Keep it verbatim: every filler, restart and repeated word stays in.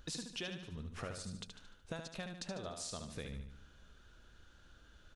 is a gentleman present that can tell us something?